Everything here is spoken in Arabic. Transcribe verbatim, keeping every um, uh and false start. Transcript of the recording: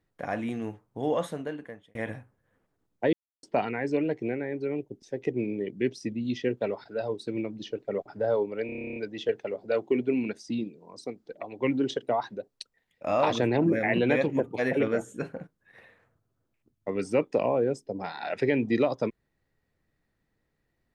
تعليمه، وهو اصلا ده اللي كان شاهرها. ايوه يا اسطى، انا عايز اقول لك ان انا ايام زمان كنت فاكر ان بيبسي دي شركه لوحدها، وسيفن اب دي شركه لوحدها، ومريندا دي شركه لوحدها، وكل دول منافسين. هو اصلا هم كل دول شركه واحده، اه بس عشان هم اعلاناتهم منتجات كانت مختلفة مختلفه. بس. بالظبط اه يا اسطى، مع فكره ان دي لقطه